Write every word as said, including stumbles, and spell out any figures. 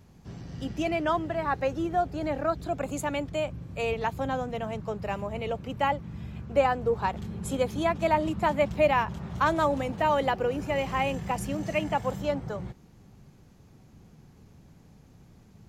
Y tiene nombre, apellido, tiene rostro precisamente en la zona donde nos encontramos, en el hospital de Andújar. Si decía que las listas de espera han aumentado en la provincia de Jaén casi un treinta por ciento,